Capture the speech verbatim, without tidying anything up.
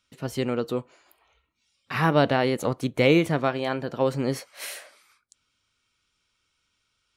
passieren oder so. Aber da jetzt auch die Delta-Variante draußen ist,